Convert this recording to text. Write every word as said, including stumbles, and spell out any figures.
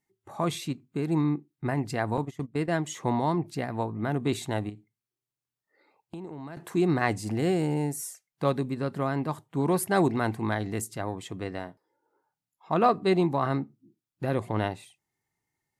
پاشید بریم من جوابشو بدم، شما هم جواب منو بشنوید. این اومد توی مجلس داد و بیداد راه انداخت، درست نبود من تو مجلس جوابشو بدم. حالا بریم با هم در خونش.